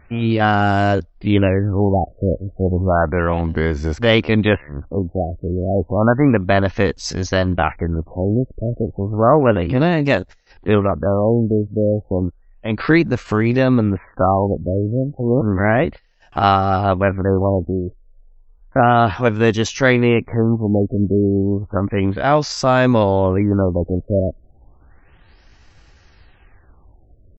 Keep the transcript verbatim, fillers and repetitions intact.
uh, dealers, all that sort of uh, their own business. They can just exactly right. Well, and I think the benefits is then back in the Polish pockets as well, where they can uh, get build up their own business and, and create the freedom and the style that they want to run, right? Uh, whether they want to do. Uh, whether they're just training at Coons or they can do some things outside, or, you know, they can set up